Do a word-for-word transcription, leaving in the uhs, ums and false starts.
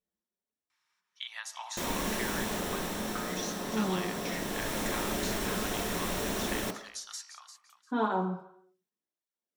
He has also appeared with Bruce Vilanch at Cox Comedy Club in San Francisco. Huh.